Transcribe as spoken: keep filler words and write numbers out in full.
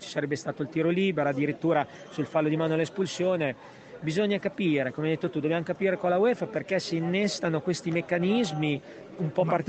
ci sarebbe stato il tiro libero, addirittura sul fallo di mano all'espulsione. Bisogna capire, come hai detto tu, dobbiamo capire con la UEFA perché si innestano questi meccanismi un po' particolari.